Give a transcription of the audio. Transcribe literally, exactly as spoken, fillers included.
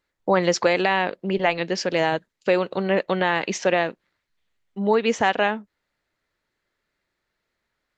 O en la escuela, Mil años de soledad. Fue un- una, una historia muy bizarra,